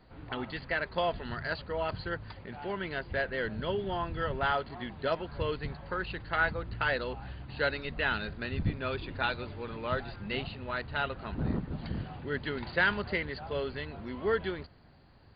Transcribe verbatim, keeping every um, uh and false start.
And we just got a call from our escrow officer informing us that they are no longer allowed to do double closings per Chicago Title, shutting it down. As many of you know, Chicago is one of the largest nationwide title companies. We're doing simultaneous closing. We were doing